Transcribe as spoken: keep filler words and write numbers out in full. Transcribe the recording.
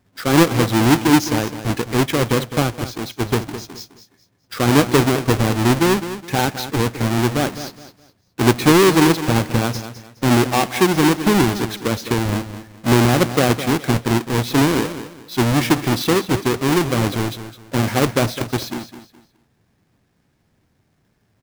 TriNet has unique insight into H R best practices for businesses. TriNet does not provide legal, tax, or accounting advice. The materials in this podcast and the options and opinions expressed herein may not apply to your company or scenario, so you should consult with your own advisors on how best to proceed.